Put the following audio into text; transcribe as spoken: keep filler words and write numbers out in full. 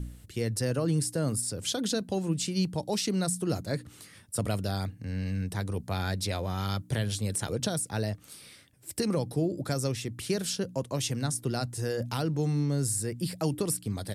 Piecy Rolling Stones wszakże powrócili po osiemnastu latach. Co prawda mm, ta grupa działa prężnie cały czas, ale w tym roku ukazał się pierwszy od osiemnastu lat album z ich autorskim materiałem.